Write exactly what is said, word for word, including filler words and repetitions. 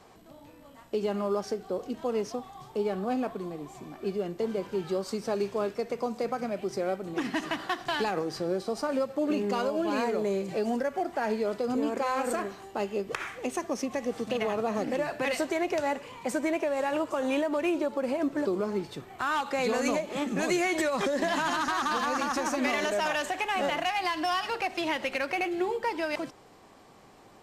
Ella no lo aceptó y por eso ella no es la primerísima. Y dio a entender que yo sí salí con el que te conté para que me pusiera la primerísima. Claro, eso, eso salió publicado no, en un vale. libro, en un reportaje. Yo lo tengo Qué en mi horror. casa para que esa cosita que tú te Mira, guardas aquí. Pero, pero eso tiene que ver, eso tiene que ver algo con Lila Morillo, por ejemplo. Tú lo has dicho. Ah, ok, yo lo dije, no. lo dije yo. yo no he dicho ese Pero nombre, lo sabroso es que nos estás revelando algo que fíjate, creo que nunca yo había escuchado.